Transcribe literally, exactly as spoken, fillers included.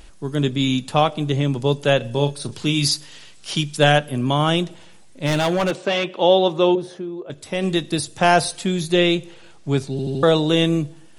We're going to be talking to him about that book, so please keep that in mind. And I want to thank all of those who attended this past Tuesday with Laura Lynn